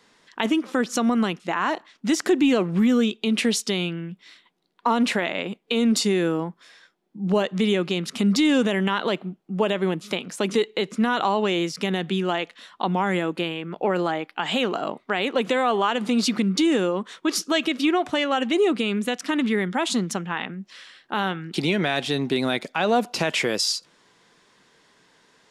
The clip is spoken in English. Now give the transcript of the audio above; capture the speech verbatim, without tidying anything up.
I think for someone like that, this could be a really interesting entree into what video games can do that are not like what everyone thinks. Like the, it's not always going to be like a Mario game or like a Halo, right? Like there are a lot of things you can do, which like if you don't play a lot of video games, that's kind of your impression sometimes. Um, can you imagine being like, I love Tetris.